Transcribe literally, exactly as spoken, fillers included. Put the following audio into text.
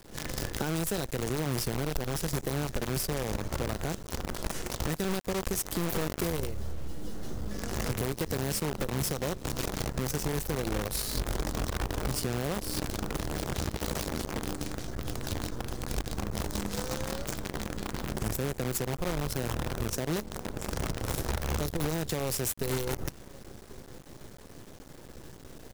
Ah, me dice la que le digo a mi señora que no sé si tenga permiso por acá. Es que no me acuerdo que es quién fue el que, el que vi que tenía su permiso D O T. No sé si es este de los misioneros. En serio que no se pero vamos a pensarle. Entonces pues bueno, chavos, este...